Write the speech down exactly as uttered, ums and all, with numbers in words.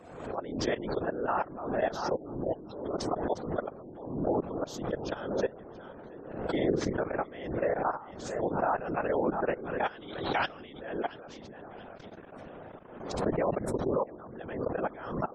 palingeenico dell'arma verso questa nostra molto massicciante che è riuscita veramente a sfondare, andare oltre i canoni della vediamo per il futuro un ampliamento della gamba